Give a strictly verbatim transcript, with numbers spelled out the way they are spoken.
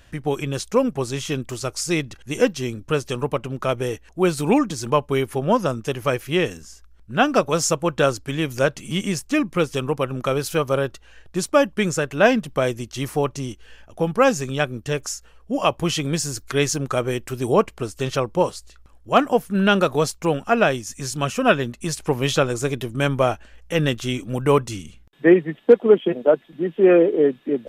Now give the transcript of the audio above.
people in a strong position to succeed the aging President Robert Mugabe, who has ruled Zimbabwe for more than thirty-five years. Mnangagwa's supporters believe that he is still President Robert Mugabe's favorite, despite being sidelined by the G forty, comprising young Turks who are pushing Missus Grace Mugabe to the hot presidential post. One of Mnangagwa's strong allies is Mashonaland East Provincial Executive Member Energy Mudodi. There is a speculation that this uh, uh,